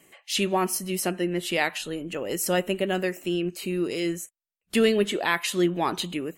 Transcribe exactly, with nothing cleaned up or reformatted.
she wants to do something that she actually enjoys. So I think another theme too is doing what you actually want to do with